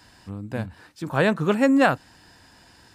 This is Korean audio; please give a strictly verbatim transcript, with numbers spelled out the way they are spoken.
그런데 음. 지금 과연 그걸 했냐?